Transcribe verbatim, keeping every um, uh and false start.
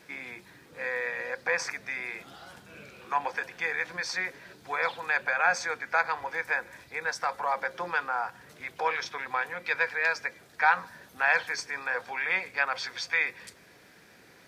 η ε, επέσχυτη νομοθετική ρύθμιση που έχουν περάσει ότι τάχα μου δήθεν είναι στα προαπαιτούμενα η πόλη του λιμανιού και δεν χρειάζεται καν να έρθει στην Βουλή για να ψηφιστεί.